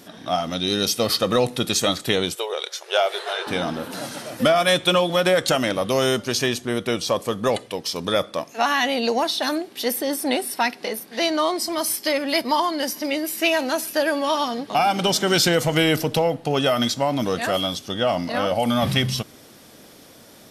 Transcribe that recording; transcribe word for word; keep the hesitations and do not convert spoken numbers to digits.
Nej, men det är ju det största brottet i svensk tv-historia liksom. Jävligt meriterande. Men inte nog med det, Camilla. Du har ju precis blivit utsatt för ett brott också. Berätta. Jag var här i logen precis nyss faktiskt. Det är någon som har stulit manus till min senaste roman. Nej, men då ska vi se om vi får tag på gärningsmannen då i ja. kvällens program. Ja. Har ni några tips?